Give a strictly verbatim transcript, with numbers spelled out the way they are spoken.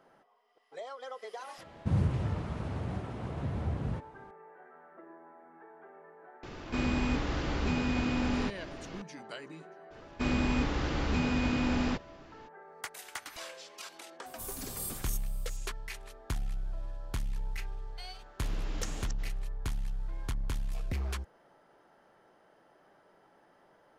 แล้วแล้วเราเตะยาวไหมYou, baby.